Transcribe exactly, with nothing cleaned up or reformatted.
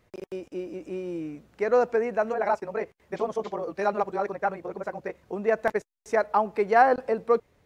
Y, y, y, y quiero despedir dándole las gracias en nombre de todos nosotros por usted dando la oportunidad de conectarnos y poder conversar con usted un día tan especial, aunque ya el, el próximo